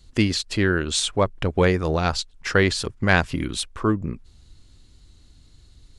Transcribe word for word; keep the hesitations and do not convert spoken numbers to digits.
These tears swept away the last trace of Matthew's prudence.